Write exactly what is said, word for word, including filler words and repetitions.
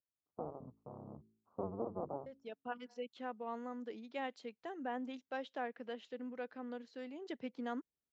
Evet, yapay zekâ bu anlamda iyi gerçekten. Ben de ilk başta arkadaşlarım bu rakamları söyleyince pek inan